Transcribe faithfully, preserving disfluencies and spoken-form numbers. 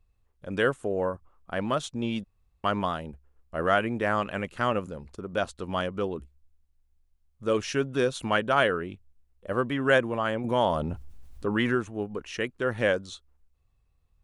and therefore I must need my mind by writing down an account of them to the best of my ability. Though should this, my diary, ever be read when I am gone, the readers will but shake their heads